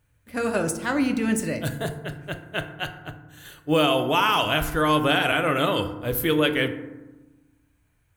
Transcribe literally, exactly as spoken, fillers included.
Co-host, how are you doing today? Well, wow, after all that, I don't know. I feel like I